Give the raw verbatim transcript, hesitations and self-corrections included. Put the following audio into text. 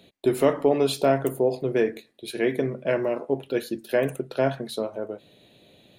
De vakbonden staken volgende week, dus reken er maar op dat je trein vertraging zal hebben.